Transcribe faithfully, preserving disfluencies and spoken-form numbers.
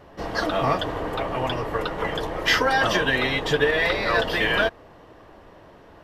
Come on. Huh? I, I want to look further. Tragedy oh. today okay. at the...